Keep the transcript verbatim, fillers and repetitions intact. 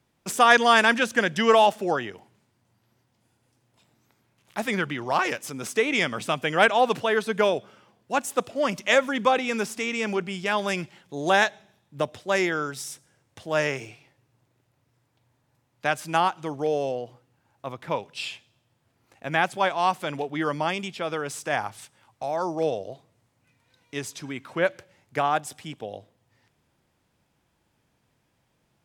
the sideline, I'm just going to do it all for you. I think there'd be riots in the stadium or something, right? All the players would go, what's the point? Everybody in the stadium would be yelling, let the players play. That's not the role of a coach. And that's why often what we remind each other as staff, our role is to equip God's people